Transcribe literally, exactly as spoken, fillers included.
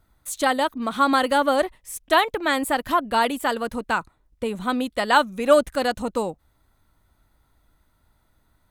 चालक महामार्गावर स्टंटमॅनसारखा गाडी चालवत होता तेव्हा मी त्याला विरोध करत होतो.